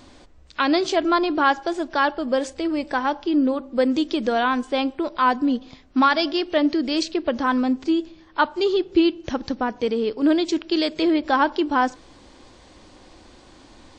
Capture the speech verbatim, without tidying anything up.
आनंद शर्मा ने भाजपा सरकार पर बरसते हुए कहा कि नोटबंदी के दौरान सैकड़ों आदमी मारे गए, परंतु देश के प्रधानमंत्री अपनी ही पीठ थपथपाते रहे। उन्होंने चुटकी लेते हुए कहा कि भाजपा